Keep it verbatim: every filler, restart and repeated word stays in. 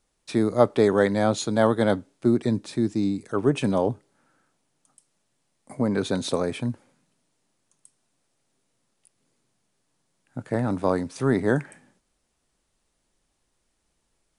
to update right now. So now we're going to boot into the original Windows installation. Okay, on volume three here.